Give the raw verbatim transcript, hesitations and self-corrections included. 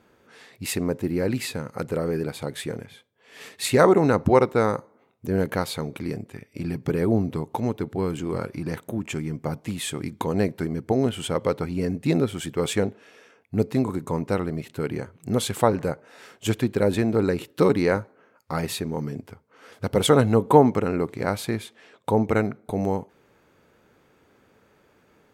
y se materializa a través de las acciones. Si abro una puerta de una casa a un cliente y le pregunto cómo te puedo ayudar y le escucho y empatizo y conecto y me pongo en sus zapatos y entiendo su situación, no tengo que contarle mi historia. No hace falta. Yo estoy trayendo la historia a ese momento. Las personas no compran lo que haces, compran cómo